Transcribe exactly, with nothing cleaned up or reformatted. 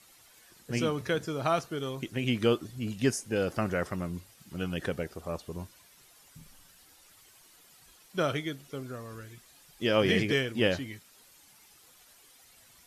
So he, we cut to the hospital. I think he goes. He gets the thumb drive from him, and then they cut back to the hospital. No, he gets the thumb drive already. Yeah, oh yeah, he's he, dead. Yeah. She gets.